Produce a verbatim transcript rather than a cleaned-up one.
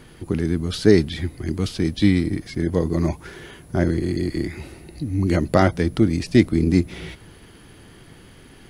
Quelli dei bosseggi, i bosseggi si rivolgono ai, in gran parte ai turisti, quindi